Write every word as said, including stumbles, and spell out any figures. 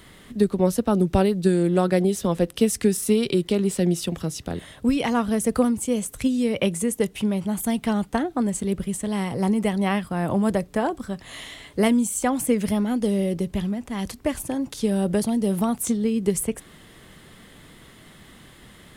de commencer par nous parler de l'organisme, en fait. Qu'est-ce que c'est et quelle est sa mission principale? Oui, alors, Secours Amitié Estrie existe depuis maintenant cinquante ans. On a célébré ça la, l'année dernière, euh, au mois d'octobre. La mission, c'est vraiment de, de permettre à toute personne qui a besoin de ventiler, de s'exprimer,